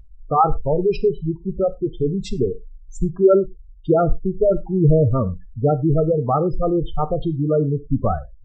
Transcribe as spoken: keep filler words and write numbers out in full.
তার সর্বশেষ মুক্তিপ্রাপ্ত ছবি ছিল সিকুয়েল क्या फिकर की है हम, যা দুই হাজার বারো সালের সাতাশে জুলাই মুক্তি পায়।